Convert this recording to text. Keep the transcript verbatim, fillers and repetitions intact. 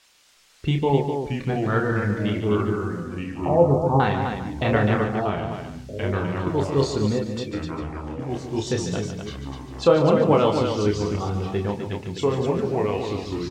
People commit murder and thievery all the time and are never caught. People still submit to the system. So I wonder what else is really going on that they don't think. So I wonder what else is really